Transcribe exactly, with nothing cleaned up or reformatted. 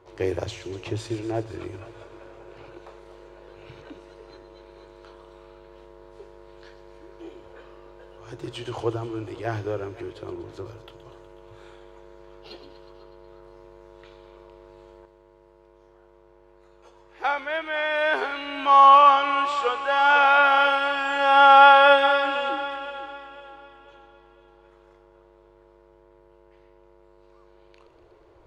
غیر از شما کسی رو نداریم. باید یه جوری خودم رو نگه دارم که بتونم روزه براتون دارم. همه مهمان شدن،